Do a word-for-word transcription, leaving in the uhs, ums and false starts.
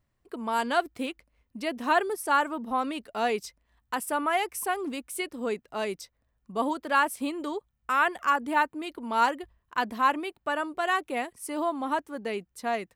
मानब थिक जे धर्म सार्वभौमिक अछि आ समयक सङ्ग विकसित होइत अछि, बहुत रास हिन्दू आन आध्यात्मिक मार्ग आ धार्मिक परम्परा केँ सेहो महत्व दैत छथि।